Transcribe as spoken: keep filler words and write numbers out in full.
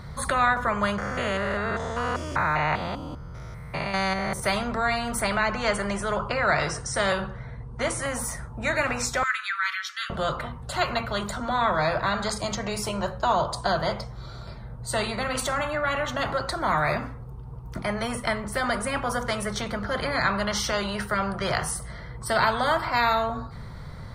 Scar from Wing. And same brain, same ideas, and these little arrows. So this is, you're going to be starting your writer's notebook technically tomorrow. I'm just introducing the thought of it. So you're going to be starting your writer's notebook tomorrow. And these and some examples of things that you can put in it, I'm going to show you from this. So I love how